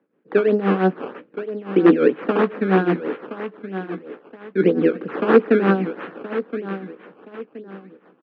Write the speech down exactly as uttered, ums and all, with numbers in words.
good enough, feeling you're excited enough, feeling you're precise enough, precise enough, precise enough.